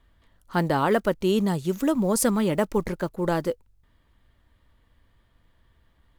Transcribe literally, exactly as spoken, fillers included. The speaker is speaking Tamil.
அந்த ஆளப் பத்தி நான் இவ்ளோ மோசமா எடை போட்ருக்கக் கூடாது.